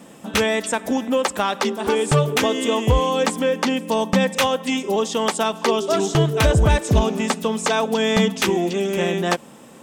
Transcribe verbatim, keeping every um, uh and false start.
Breads I could not catch it face, but your voice made me forget all the oceans I've crossed through. Despite all the storms I went through, can I